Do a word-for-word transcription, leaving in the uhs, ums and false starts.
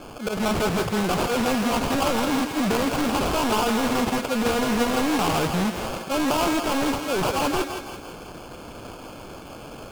das nossas recomendações são extremamente prudentes e racionais nos recebedores de uma imagem. Então, basicamente, foi, sabe?